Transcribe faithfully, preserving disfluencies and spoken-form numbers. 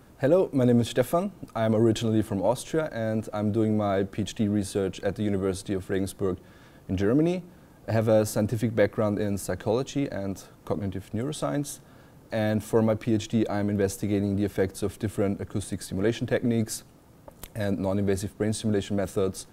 Hello, my name is Stefan. I'm originally from Austria and I'm doing my PhD research at the University of Regensburg in Germany. I have a scientific background in psychology and cognitive neuroscience, and for my PhD I'm investigating the effects of different acoustic stimulation techniques and non-invasive brain stimulation methods